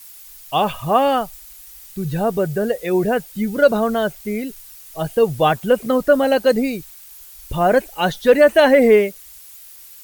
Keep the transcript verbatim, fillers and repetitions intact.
आहा! तुझ्याबद्दल एवढ्या तीव्र भावना असतील असं वाटलंच नव्हतं मला कधी. फारच आश्चर्याचं आहे हे.